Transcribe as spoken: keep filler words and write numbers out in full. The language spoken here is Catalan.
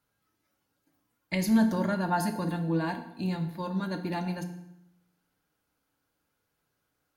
És una torre de base quadrangular i en forma de piràmide.